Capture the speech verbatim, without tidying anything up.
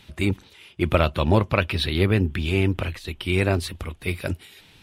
ti y para tu amor, para que se lleven bien, para que se quieran, se protejan.